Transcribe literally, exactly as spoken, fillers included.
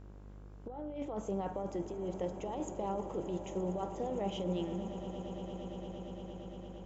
One way for Singapore to deal with the dry spell could be through water rationing.